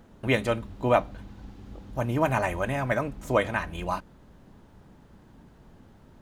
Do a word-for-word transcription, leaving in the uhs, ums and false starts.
เหวี่ยงจนกูแบบวันนี้วันอะไรวะเนี่ยทำไมต้องซวยขนาดนี้วะ